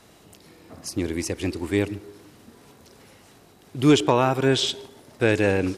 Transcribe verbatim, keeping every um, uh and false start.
Senhora Vice-Presidente do Governo, duas palavras para